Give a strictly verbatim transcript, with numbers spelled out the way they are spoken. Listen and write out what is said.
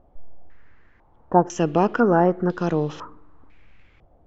как собака лает на коров.